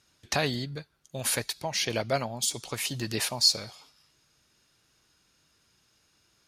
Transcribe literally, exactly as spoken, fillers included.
Les Taïbes ont fait pencher la balance au profit des défenseurs.